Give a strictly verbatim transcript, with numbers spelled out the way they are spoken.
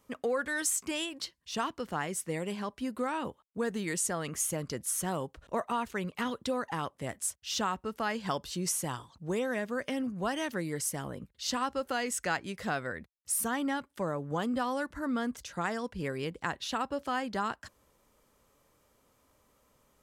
Orders stage? Shopify's there to help you grow. Whether you're selling scented soap or offering outdoor outfits, Shopify helps you sell. Wherever and whatever you're selling, Shopify's got you covered. Sign up for a one dollar per month trial period at shopify dot com.